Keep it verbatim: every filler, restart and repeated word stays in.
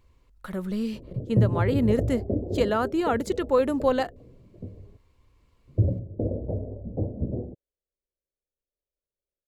கடவுளே, இந்த மழைய நிறுத்து, எல்லாத்தையும் அடிச்சுட்டு போயிடும் போல.